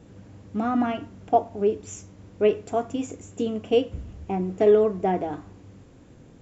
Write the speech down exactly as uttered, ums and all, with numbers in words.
Marmite Pork Ribs red tortoise steamed cake and Telur Dadah